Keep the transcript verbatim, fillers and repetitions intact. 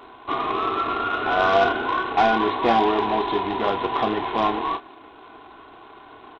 Uh, I understand where most of you guys are coming from.